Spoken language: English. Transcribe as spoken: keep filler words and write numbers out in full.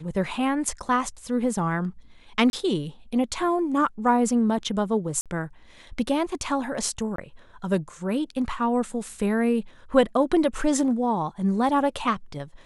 with her hands clasped through his arm, and he, in a tone not rising much above a whisper, began to tell her a story of a great and powerful fairy who had opened a prison wall and let out a captive